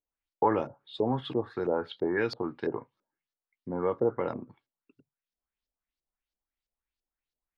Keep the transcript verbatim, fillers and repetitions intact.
Hola, somos los de la despedida de soltero. Me va preparando.